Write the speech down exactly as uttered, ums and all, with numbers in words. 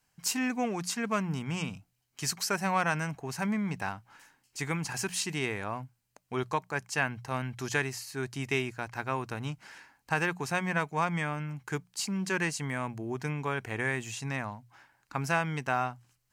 칠공오칠 번님이 기숙사 생활하는 고삼입니다. 지금 자습실이에요. 올 것 같지 않던 두 자릿수 디데이가 다가오더니 다들 고삼이라고 하면 급 친절해지며 모든 걸 배려해 주시네요. 감사합니다.